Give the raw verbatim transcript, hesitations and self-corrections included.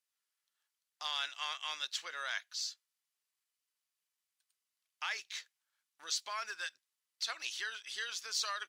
on, on, on the Twitter X. Ike responded that, Tony, here, here's this article